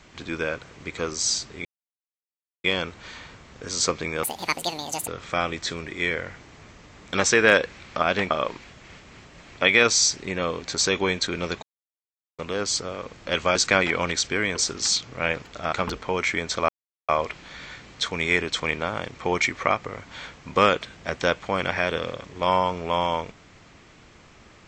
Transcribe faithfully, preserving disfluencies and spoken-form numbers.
to do that, because again, this is something that hip-hop is giving me, is just a finely tuned ear. And I say that uh, I think uh, I guess, you know, to segue into another on this, uh, advise count your own experiences, right? I come to poetry until about twenty-eight or twenty-nine, poetry proper. But at that point, I had a long, long